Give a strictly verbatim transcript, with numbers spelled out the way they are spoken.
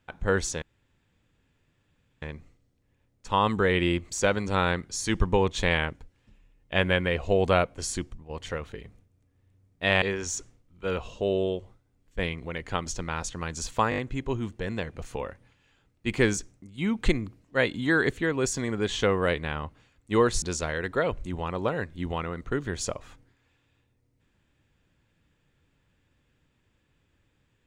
person. Tom Brady, seven-time Super Bowl champ, and then they hold up the Super Bowl trophy. And is the whole thing when it comes to masterminds is find people who've been there before. Because you can, right, you're if you're listening to this show right now, your desire to grow, you want to learn, you want to improve yourself.